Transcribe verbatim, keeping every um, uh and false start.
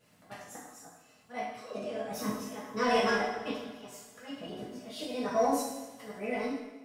What I kind of do is I'm just gonna, now I get another, I guess, spray paint, I'm just gonna shoot it in the holes in the rear end.